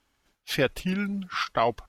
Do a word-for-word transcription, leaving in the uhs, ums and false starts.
Fertilen Staub